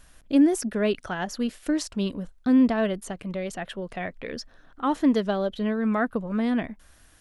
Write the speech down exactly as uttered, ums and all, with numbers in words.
In this great class, we first meet with undoubted secondary sexual characters, often developed in a remarkable manner.